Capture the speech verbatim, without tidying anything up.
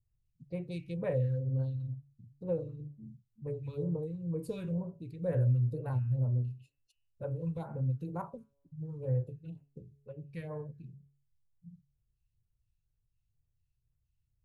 cái cái cái bể mà tức là mình mới mới mới chơi đúng không, thì cái bể là mình tự làm hay là mình là những ông bạn là mình tự lắp ấy, mua về tự, tự đánh keo tự...